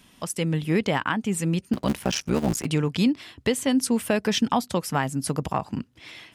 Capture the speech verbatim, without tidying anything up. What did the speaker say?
Aus dem Milieu der Antisemiten und Verschwörungsideologien bis hin zu völkischen Ausdrucksweisen zu gebrauchen.